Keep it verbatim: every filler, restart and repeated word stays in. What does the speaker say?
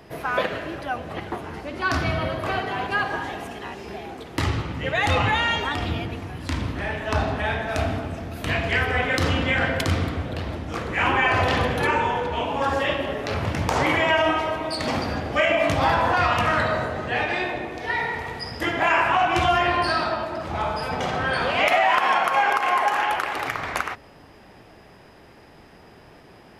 Five if you don't get five. Good job, Jayla. Let's go, let's go. Just get out of bed. You ready, Brad? Not kidding. Hands up, hands up. Yeah, Garrett, right here, team Garrett. Now, Madeline, Madeline, don't force it. Rebound. Wait, pass out first. Seven. Good pass. Up, Eli. Yeah.